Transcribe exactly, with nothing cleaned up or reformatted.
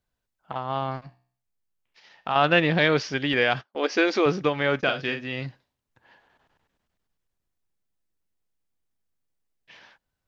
啊啊，那你很有实力的呀，我升硕士都没有奖学金。